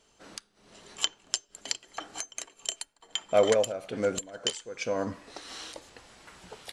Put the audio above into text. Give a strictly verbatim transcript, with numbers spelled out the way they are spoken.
I will have to move the micro switch arm.